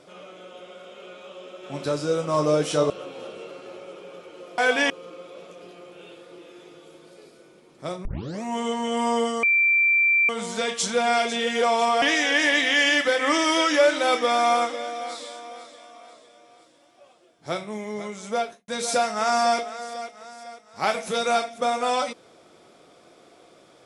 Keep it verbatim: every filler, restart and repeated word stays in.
منتظر ناله‌های شب علی ذکر علی آیی به روی لبت، هنوز وقت سحر حرف ربنا